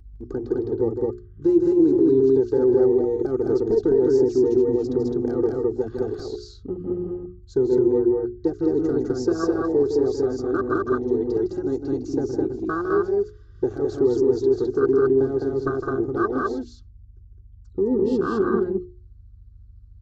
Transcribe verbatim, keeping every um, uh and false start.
and printed a book. They fully believed that their way out of this pistol situation was to move out, out of the house. Mm-hmm. So they were definitely trying to sell for sale sign on January tenth, nineteen seventy-five. The house was listed for thirty-one thousand five hundred dollars. Ooh, Sean.